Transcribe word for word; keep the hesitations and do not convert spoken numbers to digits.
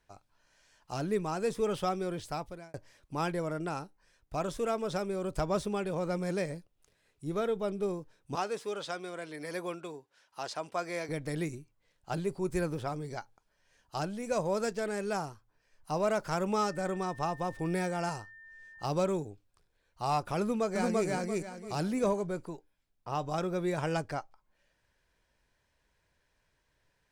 ಅಲ್ಲಿ ಮಹದೇಶ್ವರ ಸ್ವಾಮಿಯವರು ಸ್ಥಾಪನೆ ಮಾಡಿ ಅವರನ್ನು ಪರಶುರಾಮ ಸ್ವಾಮಿಯವರು ತಪಸ್ಸು ಮಾಡಿ ಹೋದ ಮೇಲೆ ಇವರು ಬಂದು ಮಹದೇಶ್ವರ ಸ್ವಾಮಿಯವರಲ್ಲಿ ನೆಲೆಗೊಂಡು ಆ ಸಂಪಗೆಯ ಗಡ್ಡೆಯಲ್ಲಿ ಅಲ್ಲಿ ಕೂತಿರೋದು ಸ್ವಾಮಿಗ. ಅಲ್ಲಿಗೆ ಹೋದ ಜನ ಎಲ್ಲ ಅವರ ಕರ್ಮ ಧರ್ಮ ಪಾಪ ಪುಣ್ಯಗಳ ಅವರು ಆ ಕಳೆದು ಮಗೆ ಆಗಿ ಅಲ್ಲಿಗೆ ಹೋಗಬೇಕು, ಆ ಬಾರುಗವಿಯ ಹಳ್ಳಕ್ಕ.